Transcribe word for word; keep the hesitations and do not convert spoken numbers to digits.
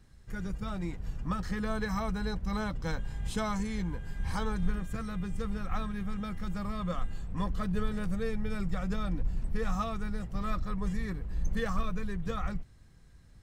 الثاني من خلال هذا الانطلاق شاهين حمد بن مسلم بن زفن العامري في المركز الرابع، مقدما الاثنين من القعدان في هذا الانطلاق المثير، في هذا الابداع.